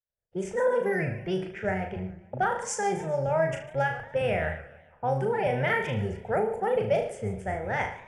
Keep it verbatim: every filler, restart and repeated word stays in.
He's not a very big dragon, about the size of a large black bear, although I imagine he's grown quite a bit since I left.